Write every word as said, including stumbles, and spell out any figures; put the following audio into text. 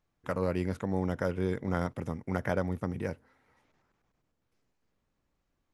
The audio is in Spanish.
Ricardo Darín es como una, cara, una, perdón, una cara muy familiar.